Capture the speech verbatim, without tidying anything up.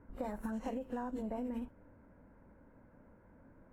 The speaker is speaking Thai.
แกฟังฉันอีกรอบหนึ่งได้ไหม